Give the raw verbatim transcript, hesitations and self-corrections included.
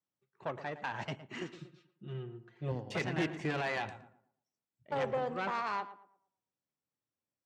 คนไข้ตายอืมเห็นผิดคืออะไรอ่ะเธอเดินตาม